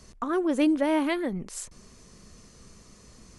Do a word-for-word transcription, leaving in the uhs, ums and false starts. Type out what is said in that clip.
I was in their hands.